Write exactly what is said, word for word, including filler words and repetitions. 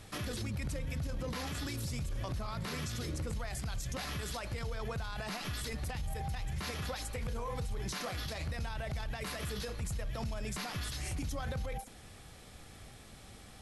Cause we can take it to the loose leaf sheets or concrete streets. Cause rat's not strapped, it's like airware without a hat. Syntax, attacks, hit cracks, David Horowitz wouldn't strike back. Then I'd have got nice, accidentally stepped on money's nights. He tried to break